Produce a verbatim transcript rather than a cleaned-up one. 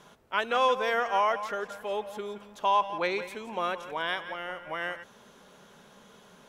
I know there are church folks who talk way too much, wah, wah, wah.